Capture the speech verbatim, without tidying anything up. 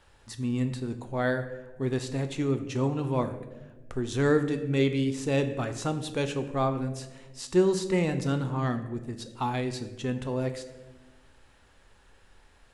Leads me into the choir where the statue of Joan of Arc, preserved it may be said by some special providence, still stands unharmed with its eyes of gentle ecstasy.